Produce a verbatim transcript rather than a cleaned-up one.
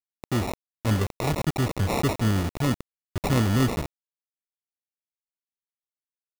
on the oxygen-consistent determination.